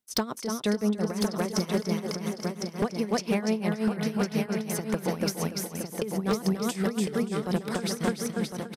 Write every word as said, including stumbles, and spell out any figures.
Stop, Stop disturbing the rest of Red. What you're tearing and hurting, said the voice, is not a tree, but a person.